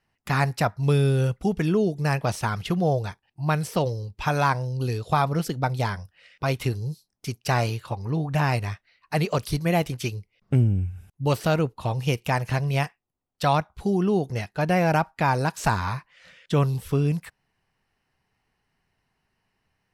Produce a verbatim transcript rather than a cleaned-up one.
การจับมือผู้เป็นลูกนานกว่าสามชั่วโมงอ่ะมันส่งพลังหรือความรู้สึกบางอย่างไปถึงจิตใจของลูกได้นะอันนี้อดคิดไม่ได้จริงๆอืมบทสรุปของเหตุการณ์ครั้งเนี้ยจอร์จผู้ลูกเนี่ยก็ได้รับการรักษาจนฟื้น